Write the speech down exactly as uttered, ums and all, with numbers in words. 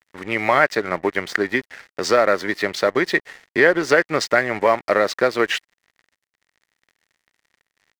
внимательно будем следить за развитием событий и обязательно станем вам рассказывать,